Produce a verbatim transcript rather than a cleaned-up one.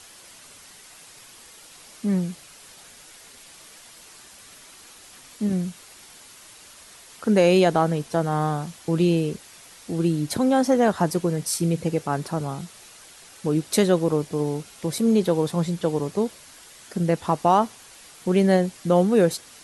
음. 음. 근데 에이야, 나는 있잖아. 우리, 우리 이 청년 세대가 가지고 있는 짐이 되게 많잖아. 뭐, 육체적으로도, 또 심리적으로, 정신적으로도. 근데 봐봐. 우리는 너무 열심히,